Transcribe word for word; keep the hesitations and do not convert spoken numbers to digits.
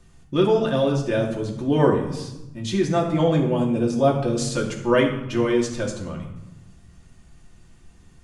Little Ella's death was glorious, and she is not the only one that has left us such bright, joyous testimony.